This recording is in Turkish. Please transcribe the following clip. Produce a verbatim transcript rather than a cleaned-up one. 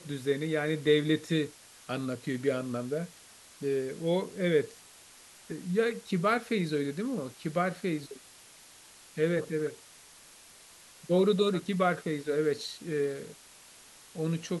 düzeni yani devleti anlatıyor bir anlamda. E, o evet. E, Ya Kibar Feyz öyle değil mi o? Kibar Feyz. Evet evet. Doğru doğru Kibar Feyzo. Evet. E, onu çok